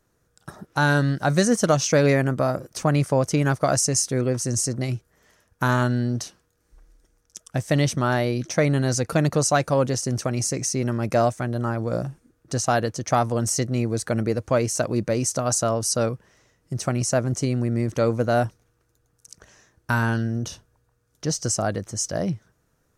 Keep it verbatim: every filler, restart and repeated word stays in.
Um, I visited Australia in about twenty fourteen. I've got a sister who lives in Sydney, and I finished my training as a clinical psychologist in twenty sixteen, and my girlfriend and I were decided to travel, and Sydney was going to be the place that we based ourselves. So in twenty seventeen, we moved over there and just decided to stay.